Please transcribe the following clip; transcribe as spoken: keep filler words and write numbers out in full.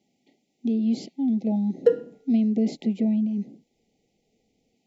they use Angklong members to join them.